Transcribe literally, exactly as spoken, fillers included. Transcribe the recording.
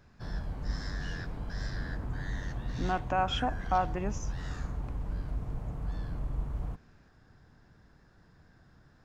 Наташа адрес.